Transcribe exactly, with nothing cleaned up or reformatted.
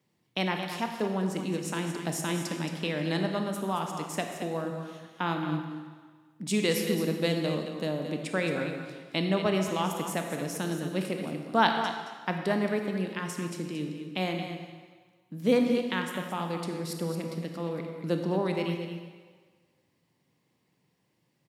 And I've kept the ones that you have assigned, assigned to my care. And none of them is lost except for um, Judas, who would have been the, the betrayer. And nobody is lost except for the son of the wicked one. But I've done everything you asked me to do. And then he asked the Father to restore him to the glory, the glory that he